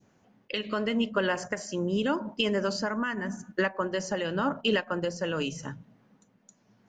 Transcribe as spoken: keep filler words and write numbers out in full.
El conde Nicolás Casimiro tiene dos hermanas, la condesa Leonor y la condesa Eloísa.